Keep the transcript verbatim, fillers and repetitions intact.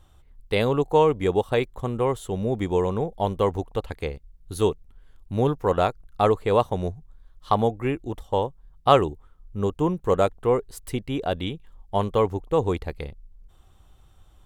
তেওঁলোকৰ ব্যৱসায়িক খণ্ডৰ চমু বিৱৰণো অন্তৰ্ভুক্ত থাকে, য'ত মূল প্ৰডাক্ট আৰু সেৱাসমূহ, সামগ্ৰীৰ উৎস, আৰু নতুন প্ৰডাক্টৰ স্থিতি আদি অন্তৰ্ভুক্ত হৈ থাকে।